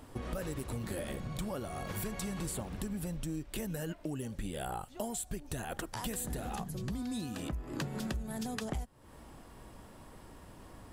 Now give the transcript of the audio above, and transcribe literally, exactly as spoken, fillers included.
Palais des Congrès, Douala, vingt et un décembre deux mille vingt-deux, Canal Olympia. En spectacle, guest star, Mimi.